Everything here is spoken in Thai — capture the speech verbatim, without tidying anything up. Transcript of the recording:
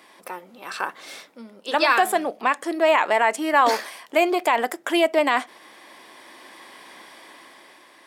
กันเนี่ยค่ะแล้วมันก็สนุกมากขึ้นด้วยอ่ะเวลาที่เราเล่นด้วยกันแล้วก็เครียดด้วยนะ